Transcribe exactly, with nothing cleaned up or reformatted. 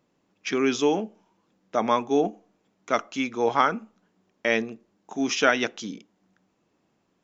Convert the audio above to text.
Chorizo, Tamago Kake Gohan and Kushiyaki